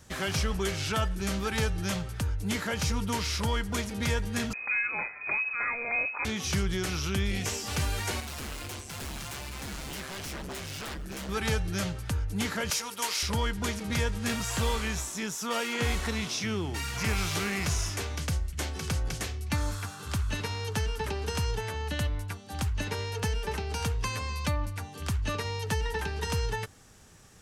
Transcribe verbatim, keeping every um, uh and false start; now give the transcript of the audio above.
Не хочу быть жадным, вредным, не хочу душой быть бедным. Тычу, держись. Не хочу быть жадным, вредным, не хочу душой быть бедным. Совести своей кричу, держись.